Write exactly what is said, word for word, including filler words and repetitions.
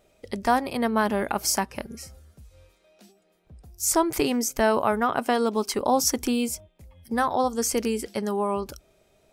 done in a matter of seconds. Some themes, though, are not available to all cities. Not all of the cities in the world